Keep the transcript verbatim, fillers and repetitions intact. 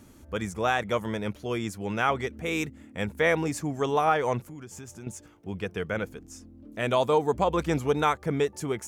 But he's glad government employees will now get paid and families who rely on food assistance will get their benefits. And although Republicans would not commit to extend